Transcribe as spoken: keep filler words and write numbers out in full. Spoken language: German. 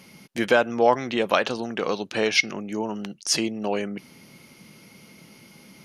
Wir werden morgen die Erweiterung der Europäischen Union um zehn neue Mitglieder